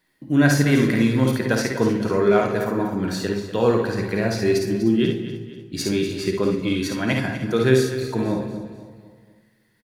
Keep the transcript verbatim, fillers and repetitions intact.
Una serie de mecanismos que te hace controlar de forma comercial todo lo que se crea, se distribuye y se, y se, con- y se maneja. Entonces, como